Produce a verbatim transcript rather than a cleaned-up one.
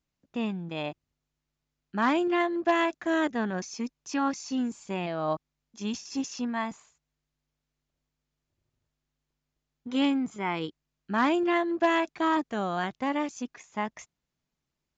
店でマイナンバーカードの出張申請を実施します。現在、マイナンバーカードを新しく作成